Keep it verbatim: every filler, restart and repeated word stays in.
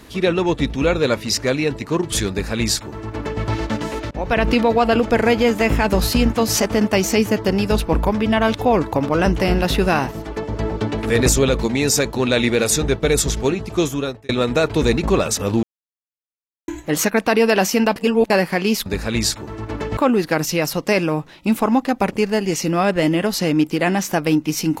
elegir al nuevo titular de la Fiscalía Anticorrupción de Jalisco. Operativo Guadalupe Reyes deja doscientos setenta y seis detenidos por combinar alcohol con volante en la ciudad. Venezuela comienza con la liberación de presos políticos durante el mandato de Nicolás Maduro. El secretario de la Hacienda Pública de Jalisco, de Jalisco. Luis García Sotelo, informó que a partir del diecinueve de enero se emitirán hasta veinticinco